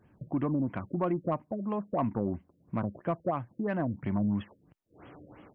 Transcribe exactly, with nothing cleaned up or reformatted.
U Dominika Kubalíka padlo Sampou. Marek Kavka, C N N Prima News.